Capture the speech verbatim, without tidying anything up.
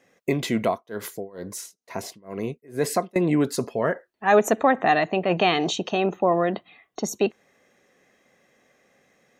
into Doctor Ford's testimony. Is this something you would support? I would support that. I think, again, she came forward to speak.